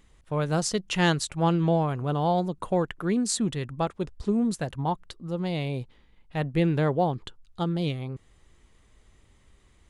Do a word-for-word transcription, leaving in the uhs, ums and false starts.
For thus it chanced one morn, when all the court, green-suited, but with plumes that mocked the May, had been their wont a Maying.